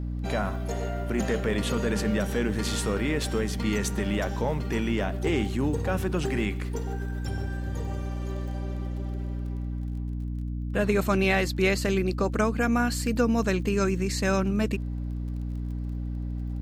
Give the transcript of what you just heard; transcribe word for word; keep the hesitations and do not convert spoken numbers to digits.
Βρείτε περισσότερες ενδιαφέρουσες ιστορίες στο sbs.com.au κάθετος Greek. Ραδιοφωνία ες μπι ες ελληνικό πρόγραμμα, σύντομο δελτίο ειδήσεων με την